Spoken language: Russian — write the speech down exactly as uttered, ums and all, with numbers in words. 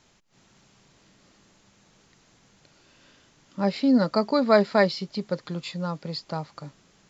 афина к какой вай фай сети подключена приставка